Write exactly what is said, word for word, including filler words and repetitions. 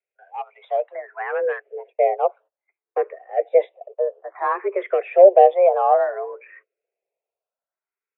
obviously cycling as well, and that's fair enough. But it's just the, the traffic has got so busy in all our roads.